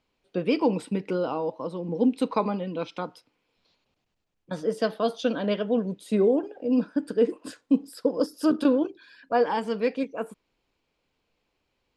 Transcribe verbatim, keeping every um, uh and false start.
Bewegungsmittel auch, also um rumzukommen in der Stadt. Das ist ja fast schon eine Revolution in Madrid, um so was zu tun, weil also wirklich also